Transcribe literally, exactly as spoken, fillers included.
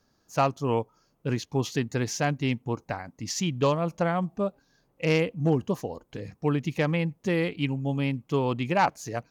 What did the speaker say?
senz'altro risposte interessanti e importanti. Sì, Donald Trump è molto forte politicamente in un momento di grazia,